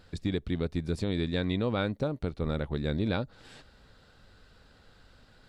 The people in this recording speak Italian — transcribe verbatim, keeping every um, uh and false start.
stile privatizzazioni degli anni novanta, per tornare a quegli anni là.